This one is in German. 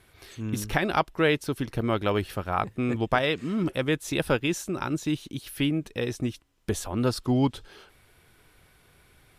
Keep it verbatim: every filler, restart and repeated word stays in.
Hm. Ist kein Upgrade, so viel können wir, glaube ich, verraten. Wobei, mh, er wird sehr verrissen an sich. Ich finde, er ist nicht besonders gut.